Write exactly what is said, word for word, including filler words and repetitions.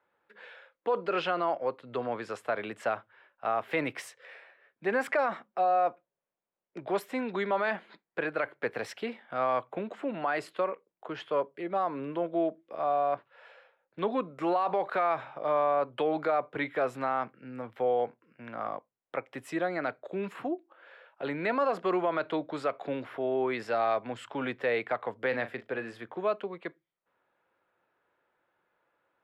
поддржано од домови за стари лица а, Феникс. Денеска а, гостин го имаме Предраг Петрески, а, кунг-фу мајстор кој што има многу а, многу длабока, а, долга приказна во а, практицирање на кунг-фу, али нема да зборуваме толку за кунг-фу и за мускулите и каков бенефит предизвикува, туку ќе